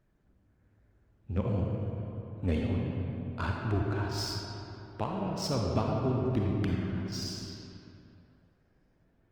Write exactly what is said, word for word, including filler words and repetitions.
Noon, ngayon, at bukas, para sa bagong Pilipinas.